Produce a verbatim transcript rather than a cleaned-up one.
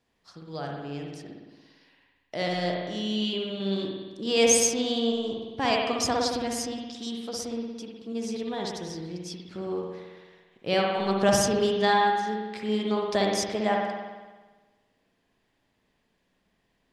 regularmente. Uh, e, e é assim, pá, é como se elas estivessem aqui e fossem tipo minhas irmãs, estás a ver? Tipo, é uma proximidade que não tenho, se calhar.